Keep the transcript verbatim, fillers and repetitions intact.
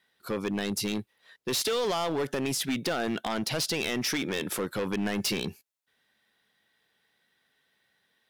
COVID nineteen, there's still a lot of work that needs to be done on testing and treatment for COVID nineteen.